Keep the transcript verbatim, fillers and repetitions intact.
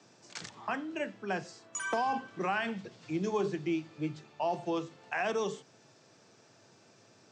one hundred plus top-ranked university which offers aerospace